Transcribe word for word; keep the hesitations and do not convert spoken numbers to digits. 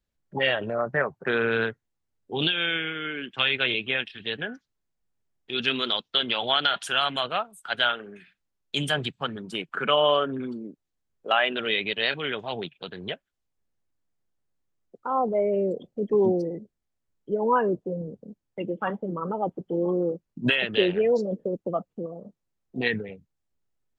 네, 안녕하세요. 그, 오늘 저희가 얘기할 주제는 요즘은 어떤 영화나 드라마가 가장 인상 깊었는지 그런 라인으로 얘기를 해보려고 하고 있거든요. 아, 네. 저도 영화 요즘 되게 관심 많아가지고 같이 네네. 얘기해보면 좋을 것 같아요. 네네.